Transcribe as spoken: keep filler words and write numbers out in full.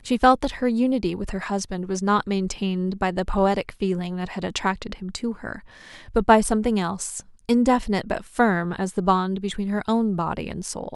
She felt that her unity with her husband was not maintained by the poetic feeling that had attracted him to her, but by something else, indefinite but firm as the bond between her own body and soul.